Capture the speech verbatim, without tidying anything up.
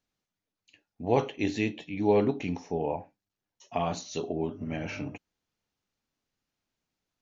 “What is it you are looking for?” asked the old merchant.